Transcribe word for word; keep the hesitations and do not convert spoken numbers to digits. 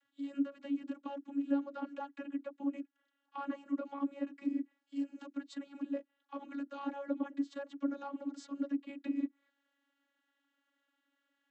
எந்தவித எதிர்பார்ப்பும் இல்லாம தான் டாக்டர் கிட்ட போனேன். ஆனா என்னோட மாமியாருக்கு எந்த பிரச்சனையும் இல்லை, அவங்கள தாராளமா டிஸ்சார்ஜ் பண்ணலாம்னு அவர் சொன்னதை கேட்டு